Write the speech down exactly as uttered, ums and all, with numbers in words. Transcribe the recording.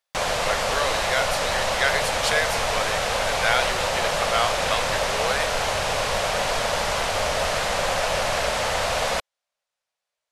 Like, bro, you got two, you got your two chances, buddy, and now you want me to come out and help your boy?